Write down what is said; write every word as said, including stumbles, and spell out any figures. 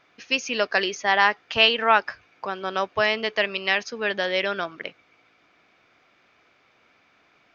difícil localizar a K-Rock cuando no pueden determinar su verdadero nombre.